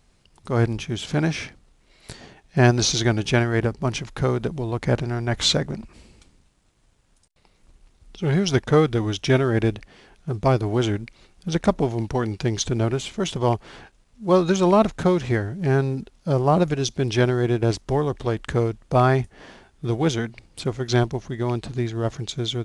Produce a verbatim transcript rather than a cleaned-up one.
Go ahead and choose Finish. And this is going to generate a bunch of code that we'll look at in our next segment. So here's the code that was generated uh, by the wizard. There's a couple of important things to notice. First of all, well, there's a lot of code here, and a lot of it has been generated as boilerplate code by the wizard. So for example, if we go into these references or